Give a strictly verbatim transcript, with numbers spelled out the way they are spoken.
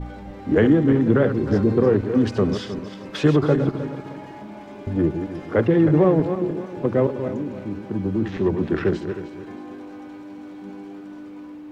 Я еду играть за Детройт Пистонс все выходные, хотя едва упаковал из предыдущего путешествия.